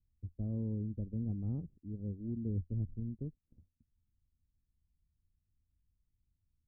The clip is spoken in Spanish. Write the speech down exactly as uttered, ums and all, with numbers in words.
el Estado intervenga más y regule estos asuntos.